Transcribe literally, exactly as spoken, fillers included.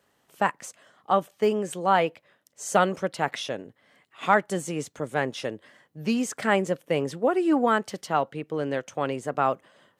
effects of things like sun protection, heart disease prevention, these kinds of things. What do you want to tell people in their twenties about